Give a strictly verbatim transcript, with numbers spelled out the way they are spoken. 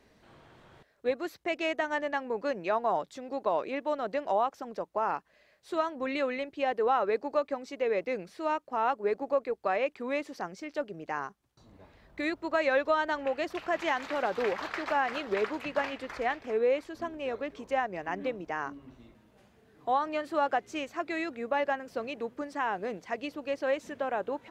외부 스펙에 해당하는 항목은 영어, 중국어, 일본어 등 어학 성적과 수학 물리 올림피아드와 외국어 경시대회 등 수학, 과학, 외국어 교과의 교외 수상 실적입니다. 교육부가 열거한 항목에 속하지 않더라도 학교가 아닌 외부 기관이 주최한 대회의 수상 내역을 기재하면 안 됩니다. 어학연수와 같이 사교육 유발 가능성이 높은 사항은 자기소개서에 쓰더라도